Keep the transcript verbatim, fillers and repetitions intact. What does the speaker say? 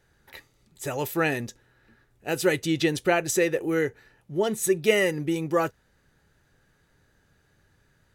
Tell a friend. That's right, D-Gen's proud to say that we're once again being brought